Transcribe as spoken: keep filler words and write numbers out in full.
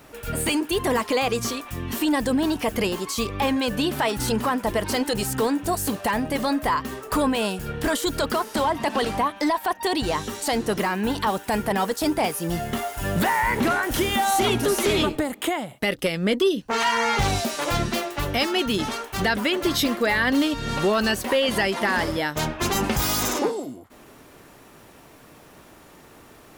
Sentito la Clerici? Fino a domenica tredici M D fa il cinquanta per cento di sconto su tante bontà, come prosciutto cotto alta qualità La Fattoria, cento grammi a ottantanove centesimi. Vengo anch'io! Sì, tu sì! Ma perché? Perché M D. M D, da venticinque anni, buona spesa Italia!